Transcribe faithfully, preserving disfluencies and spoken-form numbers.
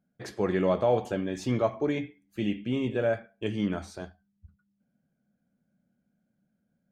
ekspordiloa taotlemine Singapuri, Filipiinidele ja Hiinasse.